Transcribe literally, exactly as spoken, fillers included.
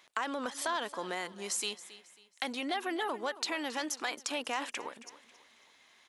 I'm a methodical man, you see, and you never know what turn events might take afterward.